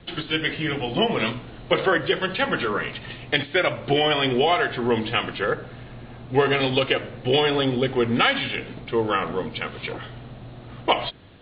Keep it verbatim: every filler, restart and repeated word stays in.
specific heat of aluminum, but for a different temperature range. Instead of boiling water to room temperature, we're going to look at boiling liquid nitrogen to around room temperature. Well,